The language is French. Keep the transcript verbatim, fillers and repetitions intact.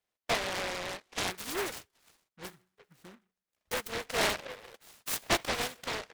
euh, un livre. Mm-hmm. Et donc, euh, je crois quand même